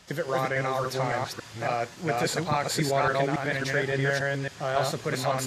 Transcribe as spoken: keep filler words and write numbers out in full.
Give it rotting over time. Uh, with this epoxy water cannot penetrate in there. And I also put it on